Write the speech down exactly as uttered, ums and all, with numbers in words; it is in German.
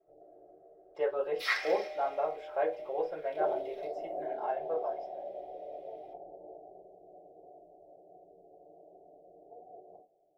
Der Bericht Oostlander beschreibt die große Menge an Defiziten in allen Bereichen.